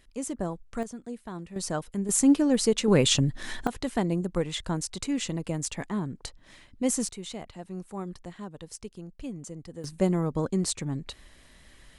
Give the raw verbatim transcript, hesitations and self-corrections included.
Isabel presently found herself in the singular situation of defending the British Constitution against her aunt, Missus Touchett having formed the habit of sticking pins into this venerable instrument.